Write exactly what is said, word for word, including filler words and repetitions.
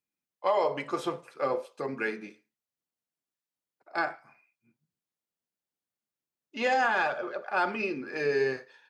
Oh, because of, of Tom Brady. Uh, yeah, I mean, uh,